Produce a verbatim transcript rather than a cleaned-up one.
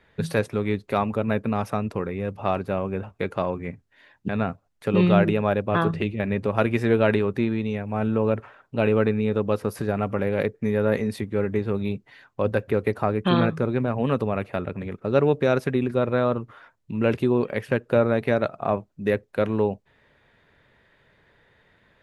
Stress लोगे, काम करना इतना आसान थोड़ा ही है, बाहर जाओगे धक्के खाओगे, है ना। चलो गाड़ी हम्म। हमारे पास तो हाँ। ठीक है, नहीं तो हर किसी पे गाड़ी होती भी नहीं है। मान लो अगर गाड़ी वाड़ी नहीं है तो बस बस से जाना पड़ेगा, इतनी ज़्यादा इनसिक्योरिटीज होगी। और धक्के वक्के खा के क्यों मेहनत हाँ। करोगे, मैं हूं ना तुम्हारा ख्याल रखने के लिए। अगर वो प्यार से डील कर रहा है और लड़की को एक्सपेक्ट कर रहा है कि यार आप देख कर लो,